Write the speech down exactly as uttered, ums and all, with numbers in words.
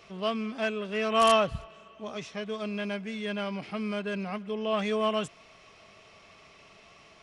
ظمأ الغراث، وأشهد أن نبينا محمدًا عبد الله ورسوله